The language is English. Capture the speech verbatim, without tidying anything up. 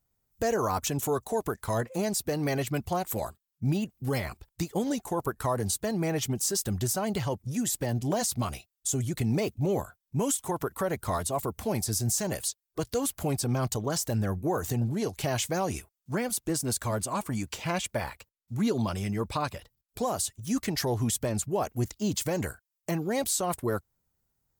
better option for a corporate card and spend management platform. Meet Ramp, the only corporate card and spend management system designed to help you spend less money so you can make more. Most corporate credit cards offer points as incentives, but those points amount to less than their worth in real cash value. Ramp's business cards offer you cash back, real money in your pocket. Plus, you control who spends what with each vendor. And Ramp's software